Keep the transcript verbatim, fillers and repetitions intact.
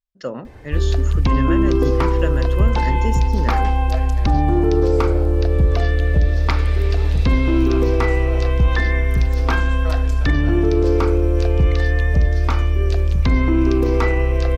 temps, elle souffre d'une maladie inflammatoire intestinale.